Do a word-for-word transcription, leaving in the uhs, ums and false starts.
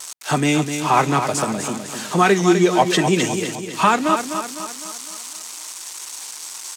ہمیں ہارنا پسند نہیں، ہمارے لیے یہ آپشن ہی نہیں ہے ہارنا۔